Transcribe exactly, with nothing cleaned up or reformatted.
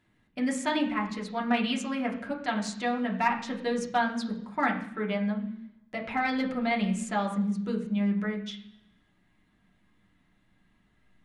In the sunny patches, one might easily have cooked on a stone a batch of those buns with Corinth fruit in them that Paralipomenes sells in his booth near the bridge.